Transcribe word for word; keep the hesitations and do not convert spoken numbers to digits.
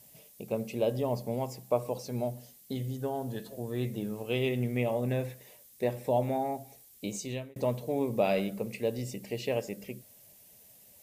Et comme tu l'as dit, en ce moment, c'est pas forcément évident de trouver des vrais numéros neuf performants. Et si jamais tu en trouves, bah, et comme tu l'as dit, c'est très cher et c'est très